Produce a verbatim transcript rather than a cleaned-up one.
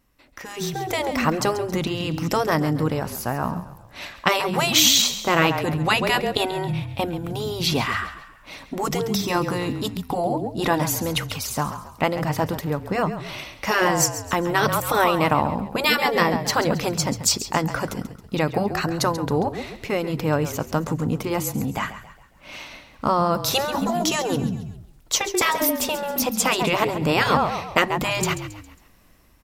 그 힘든 감정들이 묻어나는 노래였어요. I wish that I could wake up in amnesia. 모든 기억을 잊고 일어났으면 좋겠어 라는 가사도 들렸고요. Cause I'm not fine at all. 왜냐하면 난 전혀 괜찮지 않거든 이라고 감정도 표현이 되어 있었던 부분이 들렸습니다. 어, 김홍규님 출장 스팀 세차 일을 하는데요. 남들 자